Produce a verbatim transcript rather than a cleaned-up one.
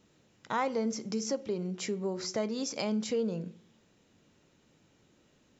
I learnt discipline through both studies and training